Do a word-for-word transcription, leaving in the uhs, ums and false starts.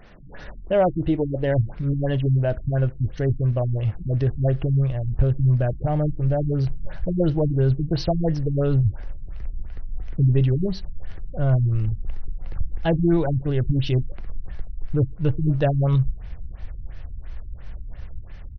There are some people out there managing that kind of frustration by, by disliking and posting bad comments, and that is, that is what it is. But besides those individuals, um, I do actually appreciate the, the things down